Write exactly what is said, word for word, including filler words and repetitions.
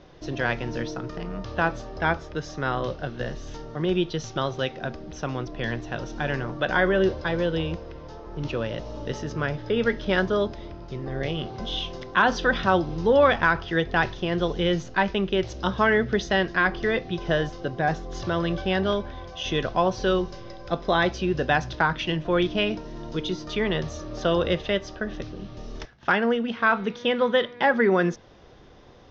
and Dragons or something. That's that's the smell of this. Or maybe it just smells like a, someone's parents' house. I don't know. But I really, I really enjoy it. This is my favorite candle in the range. As for how lore accurate that candle is, I think it's one hundred percent accurate, because the best smelling candle should also apply to the best faction in forty K, which is Tyranids, so it fits perfectly. Finally, we have the candle that everyone's